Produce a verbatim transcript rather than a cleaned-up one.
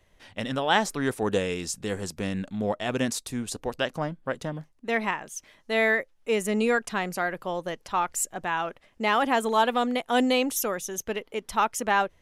And in the last three or four days, there has been more evidence to support that claim, right, Tamara? There has. There is a New York Times article that talks about, now it has a lot of un- unnamed sources, but it, it talks about